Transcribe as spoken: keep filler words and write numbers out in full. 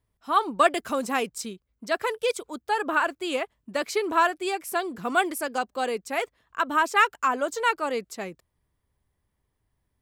हम बड्ड खौंझाइत छी जखन किछु उत्तर भारतीय दक्षिण भारतीयक सङ्ग घमंड सँ गप करैत छथि आ भाषाक आलोचना करैत छथि।